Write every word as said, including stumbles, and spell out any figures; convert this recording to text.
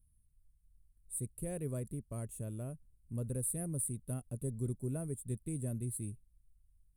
ਸਿੱਖਿਆ ਰਿਵਾਇਤੀ ਪਾਠਸ਼ਾਲਾ, ਮਦਰਸਿਆਂ, ਮਸੀਤਾਂ ਅਤੇ ਗੁਰੂਕੁਲਾਂ ਵਿੱਚ ਦਿੱਤੀ ਜਾਂਦੀ ਸੀ।